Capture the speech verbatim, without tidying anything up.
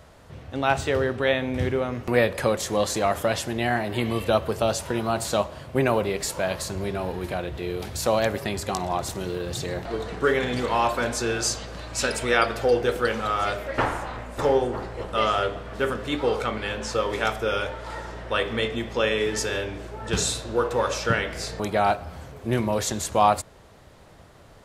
And last year we were brand new to him. We had Coach Wilsey our freshman year, and he moved up with us pretty much, so we know what he expects and we know what we got to do. So everything's gone a lot smoother this year. With bringing in new offenses, since we have a whole different, uh, whole uh, different people coming in, so we have to like make new plays and just work to our strengths. We got new motion spots.